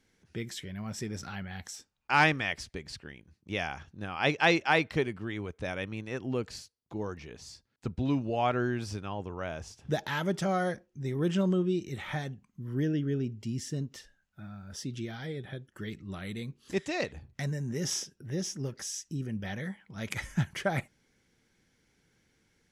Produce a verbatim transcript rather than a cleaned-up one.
Big screen. I want to see this IMAX. IMAX big screen. Yeah. No, I, I, I could agree with that. I mean, it looks gorgeous. The blue waters and all the rest. The Avatar, the original movie, it had really, really decent uh, C G I. It had great lighting. It did. And then this, this looks even better. Like I'm trying.